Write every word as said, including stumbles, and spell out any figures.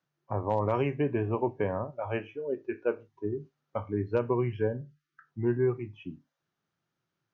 Avant l'arrivée des Européens, la région était habitée par les aborigènes Mulurigi.